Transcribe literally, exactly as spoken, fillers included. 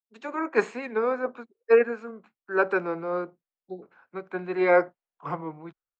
Yo creo que sí, ¿no? O sea, pues, eres un plátano, no no no tendría como mucho